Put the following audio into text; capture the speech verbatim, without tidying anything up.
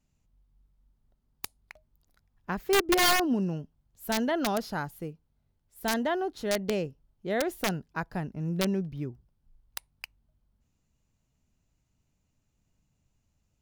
Afe biara mu no, Sanda na ɔhyɛ ase. Sanda no kyerɛ dɛ yɛresan akan nda no bio.